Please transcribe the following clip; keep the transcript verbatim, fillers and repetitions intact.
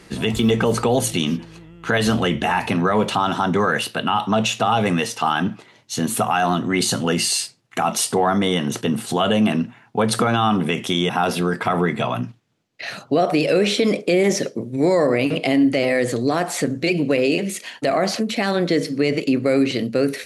Vicky Nichols Goldstein, presently back in Roatan, Honduras, but not much diving this time since the island recently got stormy and it's been flooding. And what's going on, Vicky? How's the recovery going? Well, the ocean is roaring and there's lots of big waves. There are some challenges with erosion, both